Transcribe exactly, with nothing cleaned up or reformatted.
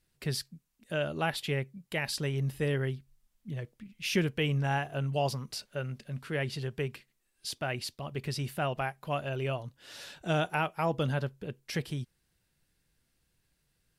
because uh, last year Gasly, in theory, you know, should have been there and wasn't, and and created a big space, but because he fell back quite early on. Uh, Al- Albon had a, a tricky